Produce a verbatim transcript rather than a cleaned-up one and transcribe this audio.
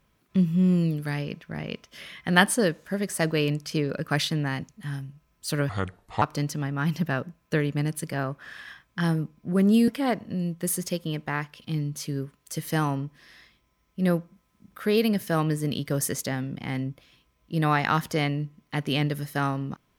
Hmm. Right, right. And that's a perfect segue into a question that um, sort of had popped into my mind about thirty minutes ago. Um, when you look at, and this is taking it back into to film, you know, creating a film is an ecosystem. And, you know, I often, at the end of a film,